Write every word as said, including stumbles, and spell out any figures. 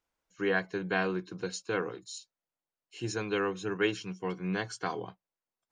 reacted badly to the steroids. He's under observation for the next hour.